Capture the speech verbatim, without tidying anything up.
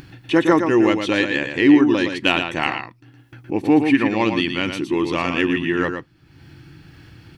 check out their website at hayward lakes dot com. Well, folks, you know, one of the events that goes on every year up